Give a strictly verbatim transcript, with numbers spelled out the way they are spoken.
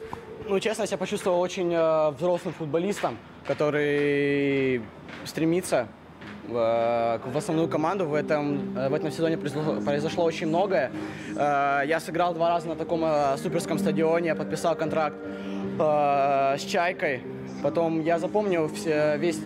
Ну, честно, я себя почувствовал очень э, взрослым футболистом, который стремится э, в основную команду. В этом, э, в этом сезоне произошло, произошло очень многое. Э, я сыграл два раза на таком э, суперском стадионе, я подписал контракт э, с «Чайкой». Потом я запомнил все, весь